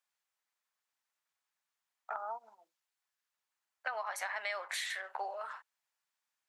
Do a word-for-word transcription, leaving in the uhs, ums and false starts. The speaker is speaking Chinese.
哦，但我好像还没有吃过。